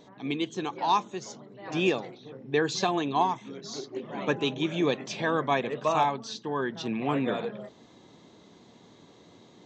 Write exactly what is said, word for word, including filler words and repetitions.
I mean, it's an office deal. They're selling Office, but they give you a terabyte of cloud storage in OneDrive.